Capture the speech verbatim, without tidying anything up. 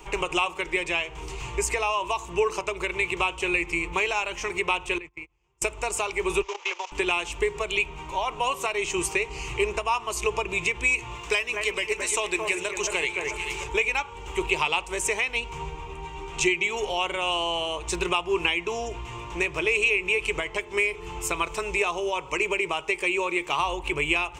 बदलाव कर दिया जाए। इसके अलावा वक्फ बोर्ड खत्म करने की बात चल रही थी, महिला आरक्षण की बात चल रही थी, सत्तर साल के बुजुर्गों के लिए मुफ्त इलाज, पेपर लीक और बहुत सारे इश्यूज थे। इन तमाम मसलों पर बीजेपी प्लानिंग के बैठे थे सौ दिन के अंदर कुछ करेंगे, लेकिन अब क्योंकि हालात वैसे हैं नहीं, जेडीयू और चंद्रबाबू नायडू ने भले ही एनडीए की बैठक में समर्थन दिया हो और बड़ी बड़ी बातें कही और ये कहा हो कि भैया